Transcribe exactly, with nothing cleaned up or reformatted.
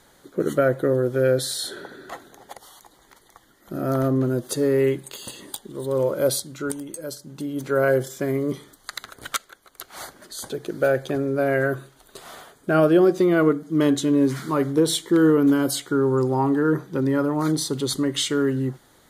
put it back over this. I'm going to take the little S D drive thing, stick it back in there. Now the only thing I would mention is like this screw and that screw were longer than the other ones, so just make sure you